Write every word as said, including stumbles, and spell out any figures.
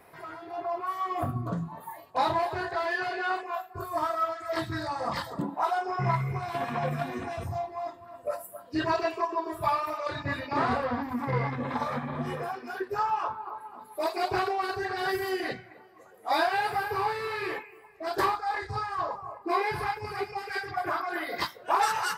আমাদের গাইলে না মাত্র হারা গেছিল আরে মো মাত্র জীবনের তো তুমি পালন করিতেলি না তো কথা মো আজ গাইনি আরে বাতই কথা কইছো তুমি সব জন্ম